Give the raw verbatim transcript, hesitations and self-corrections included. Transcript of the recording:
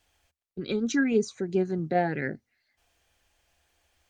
An injury is forgiven better.